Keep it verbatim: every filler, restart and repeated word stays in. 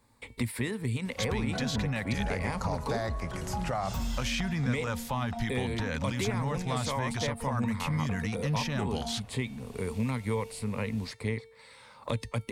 Det fede ved hende er jo ikke, disconnected. I get called back, it gets dropped. A shooting that Men, left five people øh, dead leaves a North Las Vegas apartment community in shambles. De ting, øh, hun har gjort sådan rent musikalt. Og, og